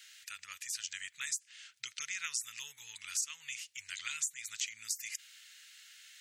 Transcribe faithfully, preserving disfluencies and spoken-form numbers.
dva tisoč devetnajst doktoriral z nalogo o glasovnih in naglasnih značilnostih